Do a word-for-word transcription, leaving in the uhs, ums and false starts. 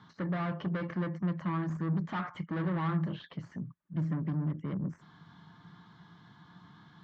İşte belki bekletme tarzı bir taktikleri vardır kesin bizim bilmediğimiz.